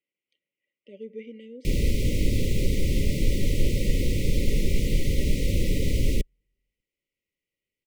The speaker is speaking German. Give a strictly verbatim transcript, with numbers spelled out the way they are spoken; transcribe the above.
Darüber hinaus